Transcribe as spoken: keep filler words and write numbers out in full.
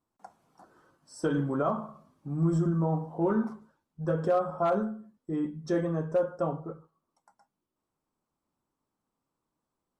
Salimullah, Musulman Hall, Dhaka Hall et Jagannatha Temple.